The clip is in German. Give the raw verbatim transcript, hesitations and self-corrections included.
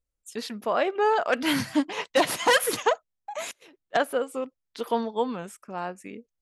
zwischen Bäume und dass das dass das so drumrum ist quasi.